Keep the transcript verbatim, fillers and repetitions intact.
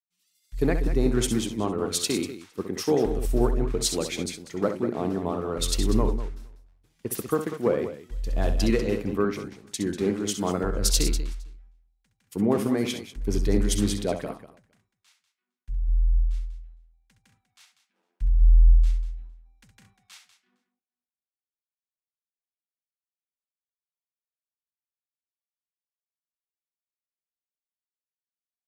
Connect the Dangerous Music Monitor S T for control of the four input selections directly on your Monitor S T remote. It's the perfect way to add D to A conversion to your Dangerous Monitor S T. For more information, visit dangerous music dot com.